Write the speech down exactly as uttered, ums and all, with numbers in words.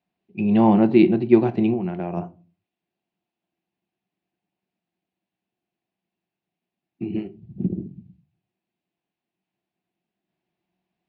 Y no, no te, no te equivocaste ninguna, la verdad. Ujú.